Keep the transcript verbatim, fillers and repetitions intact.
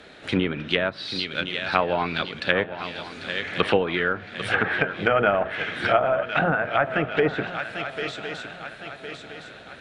Can you even guess, Can you even guess how long that would take? How long take? The full year? The full year. No, no. Uh, I think basic. I think basic. I think basic.